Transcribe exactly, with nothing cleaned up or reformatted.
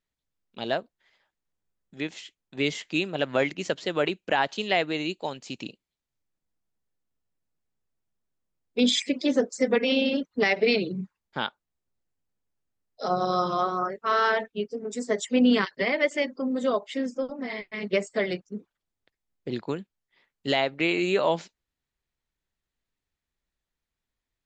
मतलब विश्व विश्व की मतलब वर्ल्ड की सबसे बड़ी प्राचीन लाइब्रेरी कौन सी थी? विश्व की सबसे बड़ी लाइब्रेरी। हाँ। अह यार ये तो मुझे सच में नहीं आता है, वैसे तुम मुझे ऑप्शंस दो, मैं गेस कर लेती हूँ। बिल्कुल। Library of